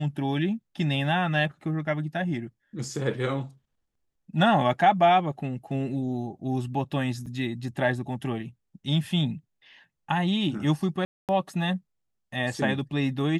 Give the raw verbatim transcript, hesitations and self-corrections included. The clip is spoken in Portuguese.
controle, que nem na, na época que eu jogava Guitar Hero. Sério? Não, eu acabava com, com o- os botões de, de trás do controle. Enfim, aí eu fui pro Xbox, né? É, saí Sim. do Play dois